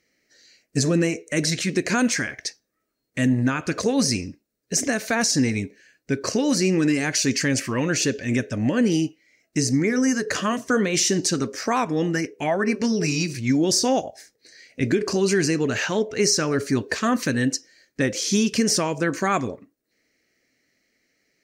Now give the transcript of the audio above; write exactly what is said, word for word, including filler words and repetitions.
is when they execute the contract and not the closing. Isn't that fascinating? The closing, when they actually transfer ownership and get the money, is merely the confirmation to the problem they already believe you will solve. A good closer is able to help a seller feel confident that he can solve their problem.